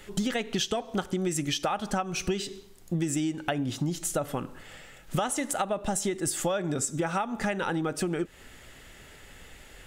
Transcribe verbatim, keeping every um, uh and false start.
direkt gestoppt, nachdem wir sie gestartet haben, sprich, wir sehen eigentlich nichts davon. Was jetzt aber passiert ist Folgendes, wir haben keine Animation mehr.